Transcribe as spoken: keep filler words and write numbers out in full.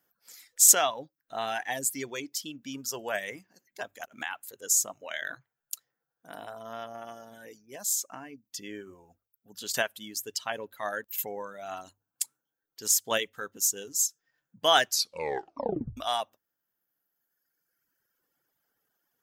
So, uh, as the away team beams away, I think I've got a map for this somewhere. Uh, yes, I do. We'll just have to use the title card for uh, display purposes. But up.